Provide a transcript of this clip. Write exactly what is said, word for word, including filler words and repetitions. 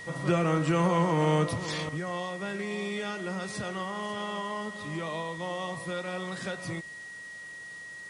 درجات یا ولی الحسنات یا غافر الخطیئات